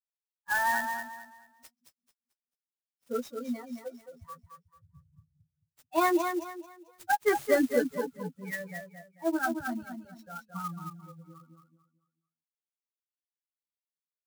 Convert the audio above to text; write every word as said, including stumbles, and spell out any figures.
啊，求求你了解他。And what's the sense of comparing? I want to find out.